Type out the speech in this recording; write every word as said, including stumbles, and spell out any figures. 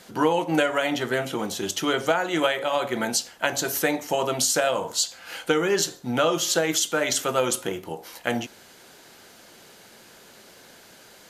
broaden their range of influences, to evaluate arguments and to think for themselves. There is no safe space for those people. And